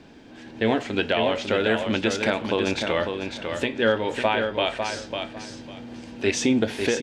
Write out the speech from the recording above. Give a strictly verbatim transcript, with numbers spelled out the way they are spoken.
They weren't from the dollar store, they were from a discount clothing store. I think they were about five bucks. They seemed to fit